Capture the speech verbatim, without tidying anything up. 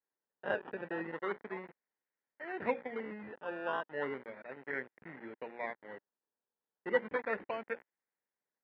at Seminole University, and hopefully a lot more than that. I can guarantee you it's a lot more. We'd like to thank our sponsor,